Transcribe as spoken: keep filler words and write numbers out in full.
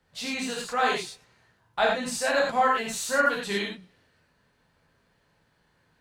Jesus Christ. I've been set apart in servitude